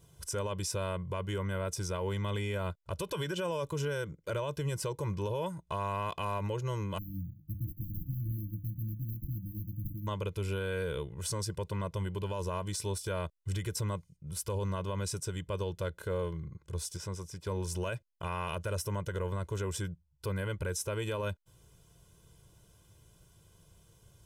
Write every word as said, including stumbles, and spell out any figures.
chcela, aby sa baby o mňa viacej zaujímali a, a toto vydržalo akože relatívne celkom dlho a, a možno... No, pretože už som si potom na tom vybudoval závislosť a vždy, keď som na, z toho na dva mesiace vypadol, tak proste som sa cítil zle a, a teraz to mám tak rovnako, že už si to neviem predstaviť, ale